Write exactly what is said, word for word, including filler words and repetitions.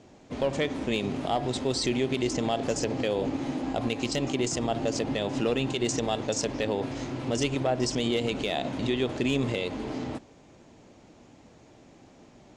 Perfect frame, आप उसको सीढ़ियों के लिए इस्तेमाल कर सकते हो, अपने किचन के लिए इस्तेमाल कर सकते हो, फ्लोरिंग के लिए इस्तेमाल कर सकते हो। मज़े की बात इसमें यह है कि जो जो क्रीम है